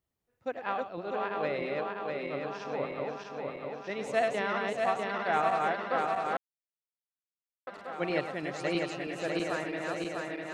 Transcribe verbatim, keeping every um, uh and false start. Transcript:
put out a little wave, wave, shore. Then he sat down and tossed it out. When he had finished, he had finished the assignment.